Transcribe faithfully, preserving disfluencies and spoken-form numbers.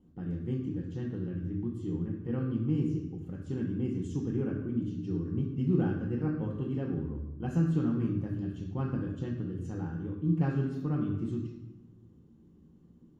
pari al venti per cento della retribuzione, per ogni mese o frazione di mese superiore a quindici giorni di durata del rapporto di lavoro. La sanzione aumenta fino al cinquanta per cento del salario in caso di sforamenti successivi.